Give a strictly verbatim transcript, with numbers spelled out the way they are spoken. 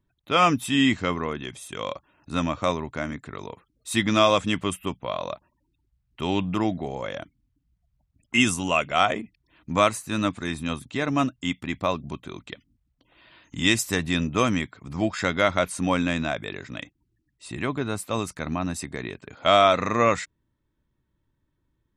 Там тихо вроде все, замахал руками Крылов. Сигналов не поступало. Тут другое. Излагай, барственно произнес Герман и припал к бутылке. Есть один домик в двух шагах от Смольной набережной. Серега достал из кармана сигареты. Хорош!